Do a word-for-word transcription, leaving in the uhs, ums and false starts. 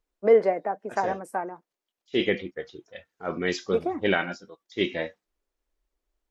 मिल जाए ताकि अच्छा सारा मसाला। ठीक है ठीक है ठीक है, अब मैं इसको हिलाना शुरू, ठीक है।